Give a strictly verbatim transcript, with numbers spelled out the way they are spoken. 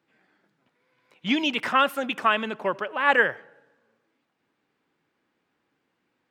You need to constantly be climbing the corporate ladder.